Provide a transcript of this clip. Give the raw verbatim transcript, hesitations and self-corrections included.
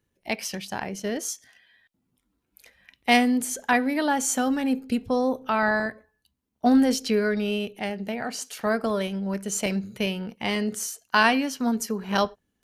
exercises. And I realized so many people are on this journey and they are struggling with the same thing. And I just want to help